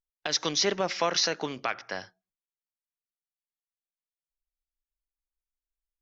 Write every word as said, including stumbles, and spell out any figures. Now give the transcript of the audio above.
Es conserva força compacte.